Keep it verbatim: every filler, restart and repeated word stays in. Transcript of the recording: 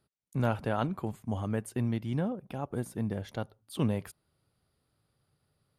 Nach der Ankunft Mohammeds in Medina gab es in der Stadt zunächst